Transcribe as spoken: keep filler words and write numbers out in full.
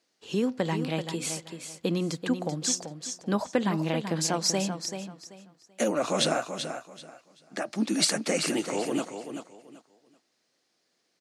heel belangrijk is en in de toekomst nog belangrijker zal zijn. È una cosa dal punto di vista tecnico